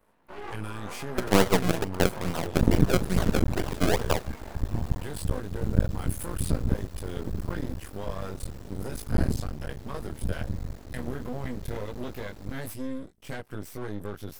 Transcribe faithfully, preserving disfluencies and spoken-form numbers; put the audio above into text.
And I assure you, I just started doing that. My first Sunday to preach was this past Sunday, Mother's Day. And we're going to look at Matthew chapter three, verses